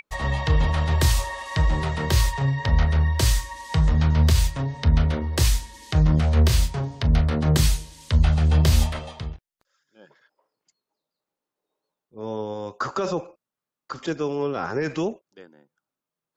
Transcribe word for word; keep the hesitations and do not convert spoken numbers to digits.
어, 급가속 급제동을 안 해도 네네.